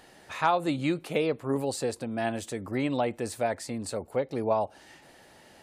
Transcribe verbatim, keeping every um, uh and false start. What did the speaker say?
How the U K approval system managed to green light this vaccine so quickly, while